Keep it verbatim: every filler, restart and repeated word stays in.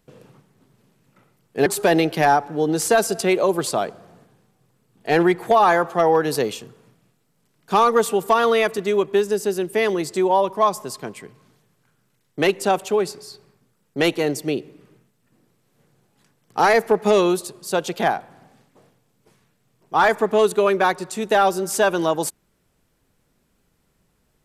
An spending cap will necessitate oversight and require prioritization. Congress will finally have to do what businesses and families do all across this country: make tough choices, make ends meet. I have proposed such a cap. I have proposed going back to two thousand seven levels